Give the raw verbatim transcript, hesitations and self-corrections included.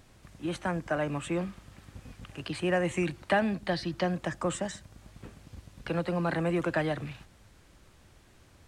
Y es tanta la emoción que quisiera decir tantas y tantas cosas que no tengo más remedio que callarme.